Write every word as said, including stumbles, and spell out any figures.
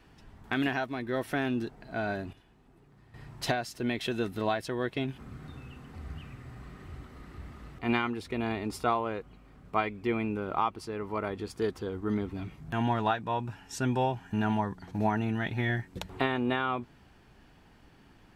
I'm gonna have my girlfriend uh, test to make sure that the lights are working. And now I'm just gonna install it by doing the opposite of what I just did to remove them. No more light bulb symbol, no more warning right here. And now